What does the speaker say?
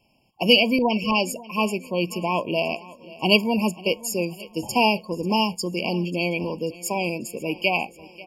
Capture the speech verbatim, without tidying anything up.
I think everyone has has a creative outlet, and everyone has bits of the tech or the math or the engineering or the science that they get